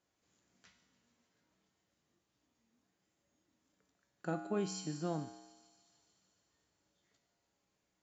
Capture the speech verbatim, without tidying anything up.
какой сезон